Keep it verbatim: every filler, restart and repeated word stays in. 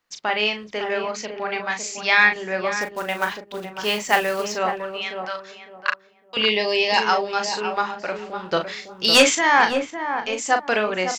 transparente, luego se pone más cian, luego se pone más turquesa, luego se va poniendo azul y luego llega a un azul más profundo. Y esa, esa progresión